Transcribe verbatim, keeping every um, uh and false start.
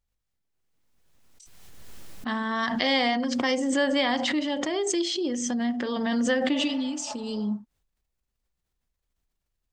Ah, é, nos países asiáticos já até existe isso, né? Pelo menos é o que eu já vi.